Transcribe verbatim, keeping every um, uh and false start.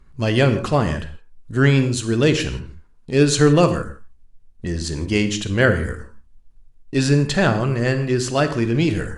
My young client, Green's relation, is her lover, is engaged to marry her, is in town and is likely to meet her.